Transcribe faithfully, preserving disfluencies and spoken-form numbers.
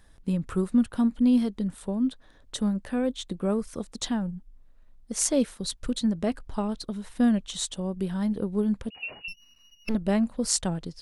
The improvement company had been formed to encourage the growth of the town. A safe was put in the back part of a furniture store behind a wooden partition, and the bank was started.